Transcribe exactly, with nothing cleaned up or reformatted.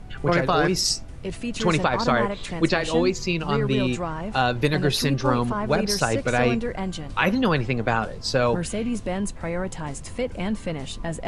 which I'd always it features twenty-five, sorry, which I'd always seen on the uh, Vinegar Syndrome website, but I I didn't know anything about it. So Mercedes-Benz prioritized fit and finish as